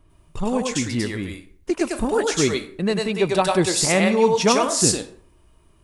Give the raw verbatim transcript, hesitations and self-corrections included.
Poetry, dear V. Think of poetry, and then think of Doctor Samuel Johnson.